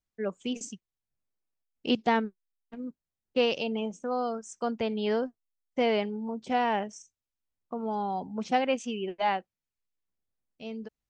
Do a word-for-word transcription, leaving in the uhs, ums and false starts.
lo físico. Y también que en esos contenidos se ven muchas, como mucha agresividad,